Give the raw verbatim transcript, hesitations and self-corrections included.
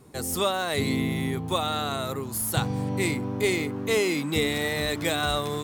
Свои паруса, эй, эй, эй, не гав.